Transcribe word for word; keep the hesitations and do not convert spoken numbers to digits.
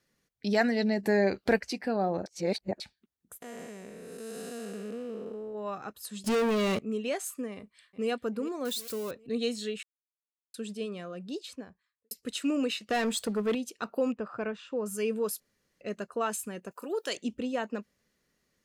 Я, наверное, это практиковала. Обсуждения нелестные, но я подумала, что ну, есть же еще обсуждение логично. Почему мы считаем, что говорить о ком-то хорошо за его это классно, это круто и приятно